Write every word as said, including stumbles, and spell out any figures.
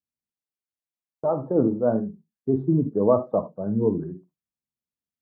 Tabii tabii ben kesinlikle WhatsApp'tan yollayıp